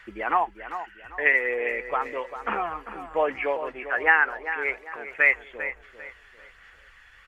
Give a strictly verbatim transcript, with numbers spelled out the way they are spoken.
no, no, eh, quando un po' il gioco di Italiano, che confesso